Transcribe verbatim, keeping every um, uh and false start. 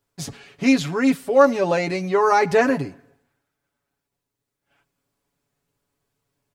He's reformulating your identity.